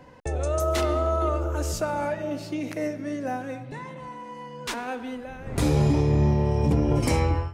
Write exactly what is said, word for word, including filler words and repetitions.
Oh, I saw her and she hit me like, I be like